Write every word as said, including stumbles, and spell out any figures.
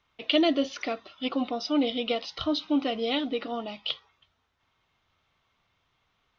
La Canada's Cup récompensant les régates transfrontalières des Grands Lacs.